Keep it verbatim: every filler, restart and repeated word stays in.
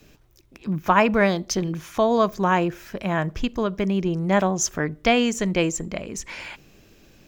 vibrant and full of life, and people have been eating nettles for days and days and days.